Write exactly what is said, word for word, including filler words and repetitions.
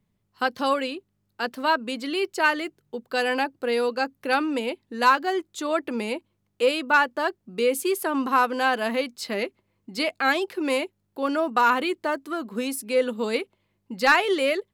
हथौड़ी अथवा बिजली चालित उपकरणक प्रयोगक क्रममे लागल चोटमे एहि बातक बेसी सम्भावना रहैत छै जे आँखिमे कोनो बाहरी तत्व घुसि गेल होय जाहि लेल